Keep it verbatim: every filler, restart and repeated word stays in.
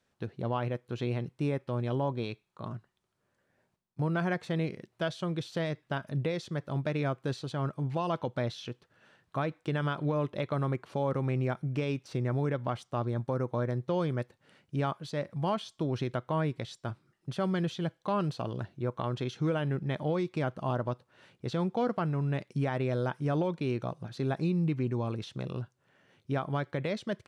ja vaihdettu siihen tietoon ja logiikkaan. Mun nähdäkseni tässä onkin se, että DESMET on periaatteessa se on valkopessyt. Kaikki nämä World Economic Forumin ja Gatesin ja muiden vastaavien porukoiden toimet ja se vastuu siitä kaikesta, se on mennyt sille kansalle, joka on siis hylännyt ne oikeat arvot ja se on korvannut ne järjellä ja logiikalla, sillä individualismilla. Ja vaikka DESMET